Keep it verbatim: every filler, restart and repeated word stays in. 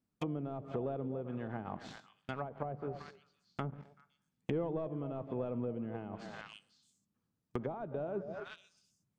them enough to let them live in your house. Is that right, Prices? Huh? You don't love them enough to let them live in your house. But God does.